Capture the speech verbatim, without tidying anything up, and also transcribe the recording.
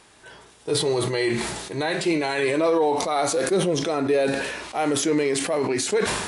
This one was made in nineteen ninety, another old classic. This one's gone dead. I'm assuming it's probably switched.